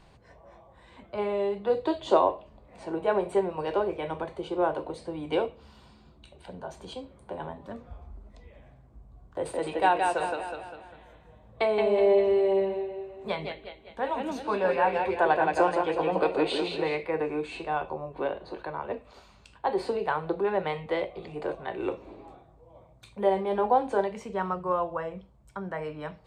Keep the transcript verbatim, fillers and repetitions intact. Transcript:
E detto ciò, salutiamo insieme i Mogatoghe che hanno partecipato a questo video, fantastici, veramente, testa di cazzo. E niente, per non spoilerare tutta la canzone che comunque è possibile, che credo che uscirà comunque sul canale, adesso vi canto brevemente il ritornello della mia nuova canzone che si chiama Go Away, andare via.